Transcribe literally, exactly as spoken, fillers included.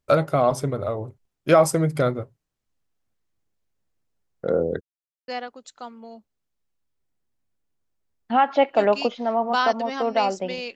أسألك عاصمة الأول. إيه عاصمة كندا؟ अ, जरा कुछ कम हो। हाँ, चेक कर लो, क्योंकि कुछ नमक वमक कम बाद हो में तो हमने डाल इसमें देंगे।